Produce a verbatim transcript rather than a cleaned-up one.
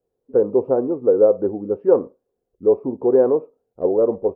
en dos años la edad de jubilación. Los surcoreanos abogaron por